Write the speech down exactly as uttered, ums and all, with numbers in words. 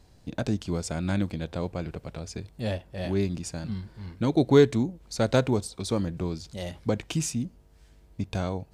hata ikiwa saa nane ukienda tao pale utapata wase yeah, yeah. wengi sana mm, mm. na huko kwetu saa tatu wase wamedoze yeah. but Kisii ni tao